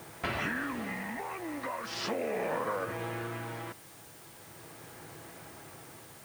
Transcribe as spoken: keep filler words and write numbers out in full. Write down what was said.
Humongous sword!